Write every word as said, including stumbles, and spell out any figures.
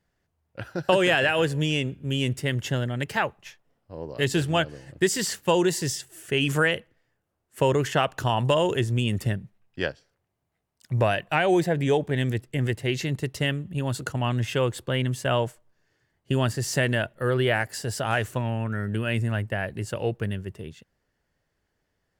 Oh yeah, that was me and me and Tim chilling on the couch. Hold on. This is one, one. This is Fotis's favorite Photoshop combo is me and Tim. Yes. But I always have the open inv invitation to Tim. He wants to come on the show, explain himself. He wants to send an early access iPhone or do anything like that. It's an open invitation.